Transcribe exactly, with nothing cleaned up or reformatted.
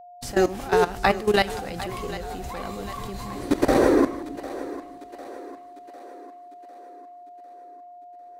So uh, I do like to educate people. I will not give my